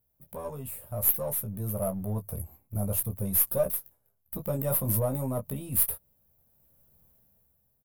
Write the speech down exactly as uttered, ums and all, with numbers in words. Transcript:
Палыч остался без работы. Надо что-то искать. Тут Аняфон звонил на прииск.